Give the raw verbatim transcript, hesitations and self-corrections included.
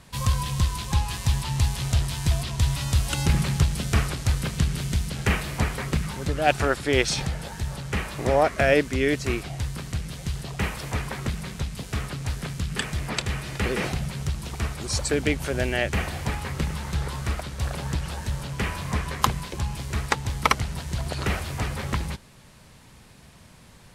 Look at that for a fish. What a beauty. It's too big for the net.